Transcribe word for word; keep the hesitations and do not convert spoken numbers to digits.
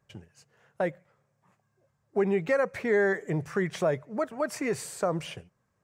is. Like, when you get up here and preach, like, what, what's the assumption?